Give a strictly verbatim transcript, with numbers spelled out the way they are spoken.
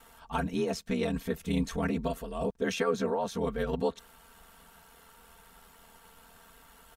On E S P N fifteen twenty Buffalo, their shows are also available